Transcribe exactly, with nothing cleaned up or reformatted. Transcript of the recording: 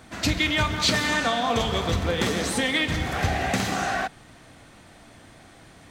Kicking your can all over the place, singing.